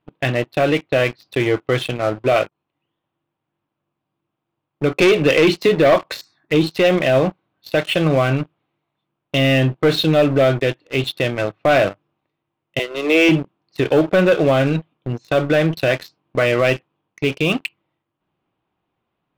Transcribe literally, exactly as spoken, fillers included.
and italic tags to your personal blog. Locate the H two Docs H T M L section one and personalblog.html file, and you need to open that one in Sublime Text by right clicking